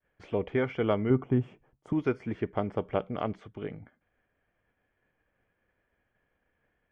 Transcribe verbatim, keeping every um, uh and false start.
Es ist laut Hersteller möglich, zusätzliche Panzerplatten anzubringen.